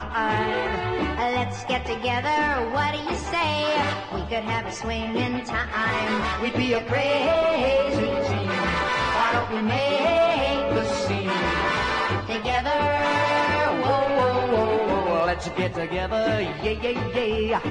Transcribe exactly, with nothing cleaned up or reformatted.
Uh, let's get together, what do you say? We could have a swingin' time. We'd be a crazy team. Why don't we make the scene together? Whoa, whoa, whoa, whoa. Let's get together, yeah, yeah, yeah.